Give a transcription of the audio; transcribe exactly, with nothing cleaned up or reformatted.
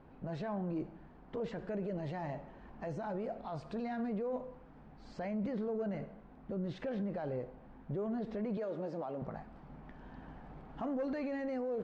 नशा होंगी तो शक्कर की नशा है। ऐसा अभी ऑस्ट्रेलिया में जो साइंटिस्ट लोगों ने जो निष्कर्ष निकाले, जो उन्होंने स्टडी किया, उसमें से मालूम पड़ा है। हम बोलते हैं कि नहीं नहीं वो